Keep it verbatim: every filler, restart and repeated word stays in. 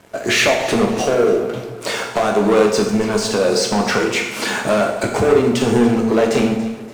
shocked and appalled by the words of Minister Smotrich, uh, according to whom letting